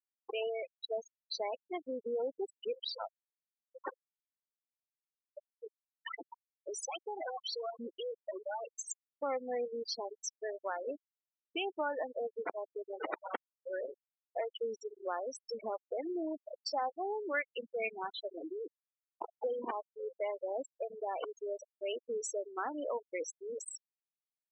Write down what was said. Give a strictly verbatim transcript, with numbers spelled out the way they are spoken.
then just check the video description. The second option is the rights formerly transfer wise. People on every continent around the world are choosing wise to help them live, travel, and work internationally. They have the best and the easiest way to send money overseas.